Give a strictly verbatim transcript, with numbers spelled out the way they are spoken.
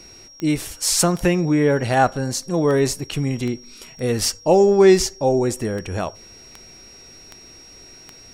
If something weird happens, no worries, the community is always, always there to help.